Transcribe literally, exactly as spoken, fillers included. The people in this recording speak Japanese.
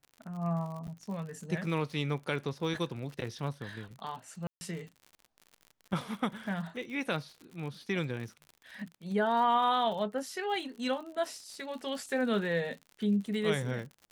ああ、そうなんですね。テクノロジーに乗っかるとそういうことも起きたりしますよね。ああ、素晴らしい。あえ、ゆえさんしもうしてるんじゃないですか？いやー、私はい、いろんな仕事をしてるので、ピンキリですね。はいはい。